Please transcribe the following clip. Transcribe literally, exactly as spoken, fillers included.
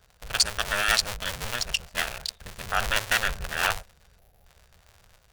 Las enfermedades autoinmunes asociadas, principalmente la enfermedad